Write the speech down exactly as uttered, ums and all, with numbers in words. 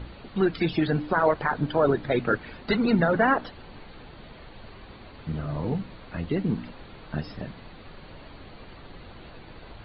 Blue tissues and flower pattern toilet paper. Didn't you know that? No, I didn't, I said.